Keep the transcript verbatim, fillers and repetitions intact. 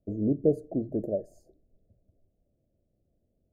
une épaisse couche de graisse.